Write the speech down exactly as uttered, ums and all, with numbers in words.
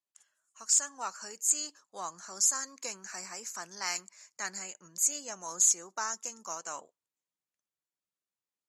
學生或許知皇后山徑係喺粉嶺，但係唔知有冇小巴經嗰度